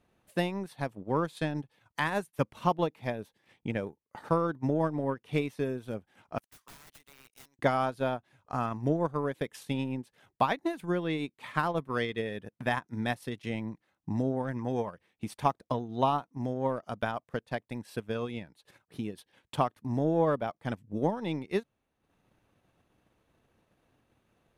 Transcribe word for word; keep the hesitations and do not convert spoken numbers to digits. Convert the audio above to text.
things have worsened as the public has, you know, heard more and more cases of, of tragedy in Gaza, uh, more horrific scenes. Biden has really calibrated that messaging more and more. He's talked a lot more about protecting civilians. He has talked more about kind of warning Israel